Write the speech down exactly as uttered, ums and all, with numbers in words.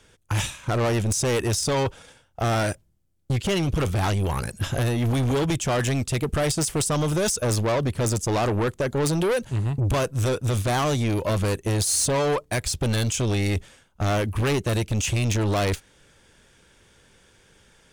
how do I even say it, is so, uh, you can't even put a value on it. Uh, we will be charging ticket prices for some of this as well, because it's a lot of work that goes into it, mm-hmm. but the, the value of it is so exponentially uh, great that it can change your life.